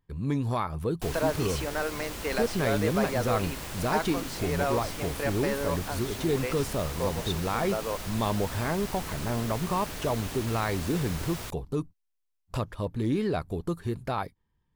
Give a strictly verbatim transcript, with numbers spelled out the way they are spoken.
minh họa với cổ phiếu thường. Thuyết này nhấn mạnh rằng giá trị của một loại cổ phiếu phải được dựa trên cơ sở dòng tiền lãi mà một hãng có khả năng đóng góp trong tương lai dưới hình thức cổ tức. Thật hợp lý là cổ tức hiện tại